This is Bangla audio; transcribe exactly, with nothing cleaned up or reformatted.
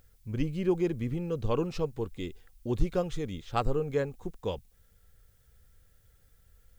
মৃগীরোগের বিভিন্ন ধরন সম্পর্কে অধিকাংশেরই সাধারণ জ্ঞান খুব কম